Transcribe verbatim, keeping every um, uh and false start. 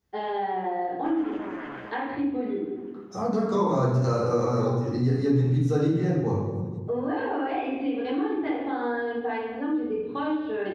Euh, en Libye, à Tripoli. Ah d'accord, ah, ah, ah, il y a, il y a des pizzas libyennes quoi. Ouais, ouais, ouais, et c'est vraiment, enfin, par exemple, j'ai des proches.